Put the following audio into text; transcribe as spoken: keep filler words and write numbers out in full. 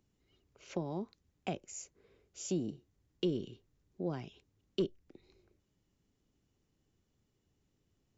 four X C A Y eight.